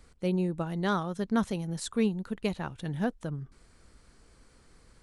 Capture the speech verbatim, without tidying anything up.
They knew by now that nothing in the screen could get out and hurt them.